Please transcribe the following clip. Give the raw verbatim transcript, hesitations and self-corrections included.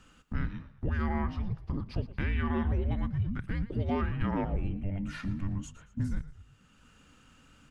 Bu yararcılık da çok en yararlı olama değil de en kolay yararlı olduğunu düşündüğümüz, bizi